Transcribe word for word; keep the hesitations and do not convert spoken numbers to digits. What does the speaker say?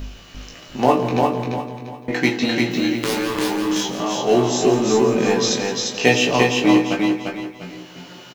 Mon Mon Mon equity, also known as cash out.